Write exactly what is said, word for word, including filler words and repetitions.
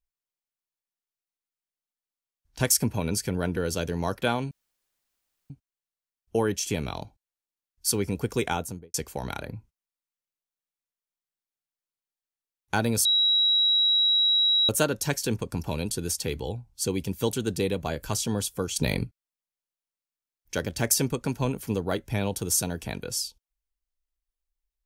Text components can render as either Markdown or H T M L, so we can quickly add some basic formatting. Adding a Let's add a text input component to this table so we can filter the data by a customer's first name. Drag a text input component from the right panel to the center canvas.